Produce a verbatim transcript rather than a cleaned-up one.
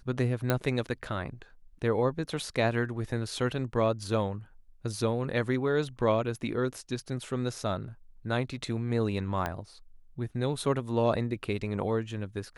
but they have nothing of the kind. Their orbits are scattered within a certain broad zone. A zone everywhere as broad as the Earth's distance from the Sun, ninety-two million miles, with no sort of law indicating an origin of this